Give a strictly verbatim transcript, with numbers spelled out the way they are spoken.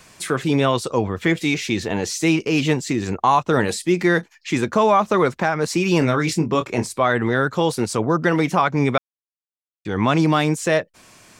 For females over fifty, she's an estate agent, she's an author and a speaker. She's a co-author with Pat Mesiti in the recent book Inspired Miracles. And so we're going to be talking about your money mindset,